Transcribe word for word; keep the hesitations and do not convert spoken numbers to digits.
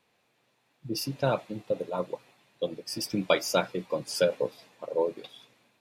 Visita a Punta del Agua, donde existe un paisaje con cerros, arroyos.